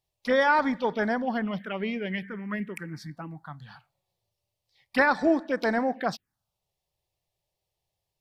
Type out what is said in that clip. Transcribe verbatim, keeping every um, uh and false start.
¿Qué hábito tenemos en nuestra vida en este momento que necesitamos cambiar? ¿Qué ajuste tenemos que hacer?